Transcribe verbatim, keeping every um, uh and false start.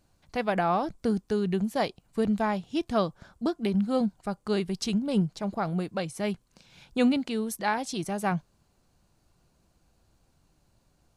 Thay vào đó, từ từ đứng dậy, vươn vai, hít thở, bước đến gương và cười với chính mình trong khoảng mười bảy giây. Nhiều nghiên cứu đã chỉ ra rằng